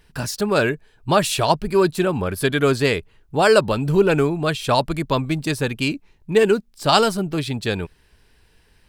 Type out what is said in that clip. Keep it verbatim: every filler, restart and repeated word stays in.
Customer మా షాపుకి వచ్చిన మరుసటి రోజే వాళ్ళ బంధువులను మా షాపుకి పంపించేసరికి నేను చాలా సంతోషించాను.